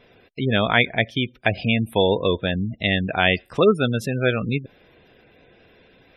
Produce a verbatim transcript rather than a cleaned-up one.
you know, I, I keep a handful open, and I close them as soon as I don't need them.